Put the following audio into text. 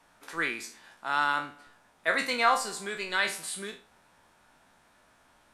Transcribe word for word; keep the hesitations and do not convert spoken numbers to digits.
threes. Um, everything else is moving nice and smooth.